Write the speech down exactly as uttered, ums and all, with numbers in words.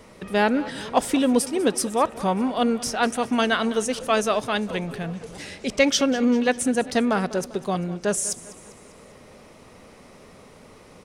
werden, auch viele Muslime zu Wort kommen und einfach mal eine andere Sichtweise auch einbringen können. Ich denke, schon im letzten September hat das begonnen, dass